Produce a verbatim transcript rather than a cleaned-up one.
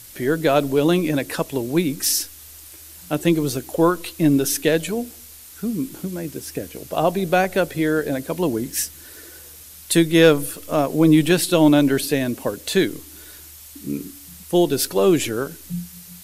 here, God willing, in a couple of weeks. I think it was a quirk in the schedule. Who, who made the schedule? But I'll be back up here in a couple of weeks to give uh, When You Just Don't Understand Part two. Full disclosure,